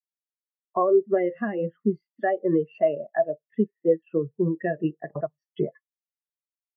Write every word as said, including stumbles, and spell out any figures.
ond mae rhai rhwystrau yn eu lle ar y prydydd rhwng Hwngari ac Awstria.